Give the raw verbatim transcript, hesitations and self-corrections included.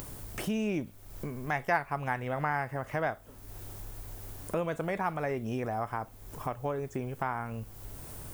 พี่แม็กอยากทำงานนี้มากๆแค่แค่แบบเออมันจะไม่ทำอะไรอย่างนี้อีกแล้วครับขอโทษจริงๆพี่ฟาง